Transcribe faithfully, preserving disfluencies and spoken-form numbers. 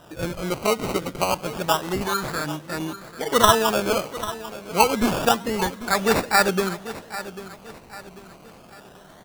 and, and the focus of the conference about leaders, and, and what would I want to know? What would be something that I wish I'd have been